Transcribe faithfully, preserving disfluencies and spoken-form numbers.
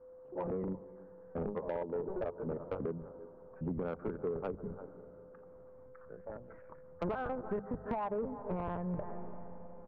Flying and we're all loaded up and excited to begin our first day of hiking. Hello, this is Patty, and